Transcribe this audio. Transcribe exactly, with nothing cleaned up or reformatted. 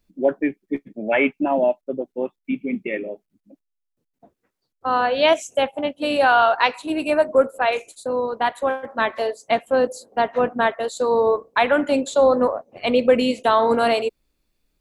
what is it right now after the first T twenty I lost? Uh, yes, definitely. Uh, actually, we gave a good fight, so that's what matters. Efforts, that's what matters. So I don't think so. No, anybody's down or any.